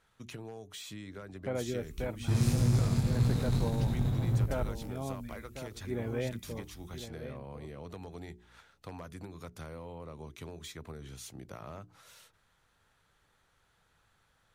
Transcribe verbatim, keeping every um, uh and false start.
경옥 씨가 이제 명시에 En este caso, 민군이 들어가시면서 빨갛게 자기 옷을 두 개 주고 가시네요. 예, 얻어먹으니 더 맛있는 것 같아요. 라고 경옥 씨가 보내주셨습니다.